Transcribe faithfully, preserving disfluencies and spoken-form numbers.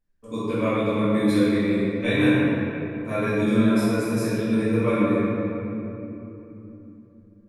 করতে পারবে তোমার ফিউচারকে নিয়ে, তাই না? তাহলে দুজনে আস্তে আস্তে সেটেল হয়ে যেতে পারলে